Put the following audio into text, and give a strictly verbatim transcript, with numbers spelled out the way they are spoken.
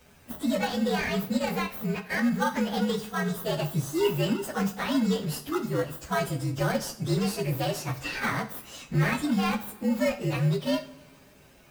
Hier bei N D R eins Niedersachsen. Am Wochenende. Ich freue mich sehr, dass Sie hier sind. Und bei mir im Studio ist heute die Deutsch-Dänische Gesellschaft Harz. Martin Herz, Uwe Langwickel,